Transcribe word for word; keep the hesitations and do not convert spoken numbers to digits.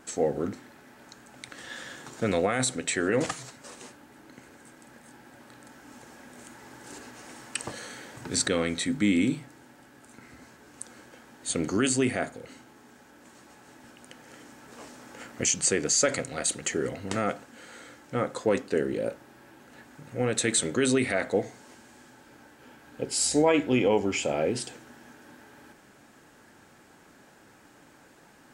forward. Then the last material is going to be some grizzly hackle. I should say the second last material. We're not not quite there yet. I want to take some grizzly hackle that's slightly oversized.